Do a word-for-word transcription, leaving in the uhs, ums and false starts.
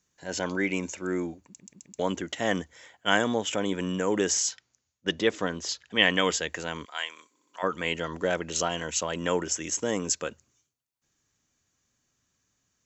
as I'm reading through one through ten, and I almost don't even notice the difference. I mean, I notice it because I'm I'm art major, I'm a graphic designer, so I notice these things, but